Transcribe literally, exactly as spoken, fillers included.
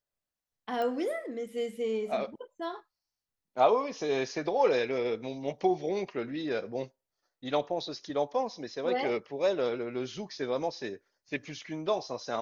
Ah oui, mais c'est c'est c'est Ah, drôle ça. ah oui, oui, c'est c'est drôle. Elle, euh, mon, mon pauvre oncle, lui, euh, bon, il en pense ce qu'il en pense, mais c'est vrai que Ouais. pour elle, le, le zouk, c'est vraiment, c'est c'est plus qu'une danse, hein, c'est un